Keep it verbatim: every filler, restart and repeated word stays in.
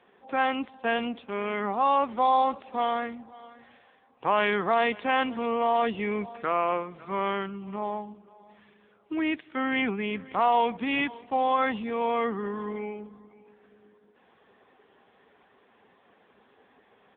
and center of all time. By right and law you govern all. We freely bow before your rule.